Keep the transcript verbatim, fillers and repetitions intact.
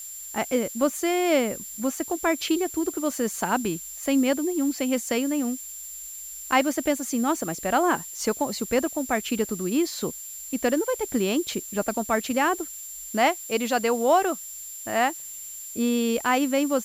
Eh eh, você você compartilha tudo que você sabe, sem medo nenhum, sem receio nenhum. Aí você pensa assim: "Nossa, mas espera lá, se eu co se o Pedro compartilha tudo isso, então ele não vai ter cliente, já está compartilhado, né, ele já deu o ouro", né. E aí vem você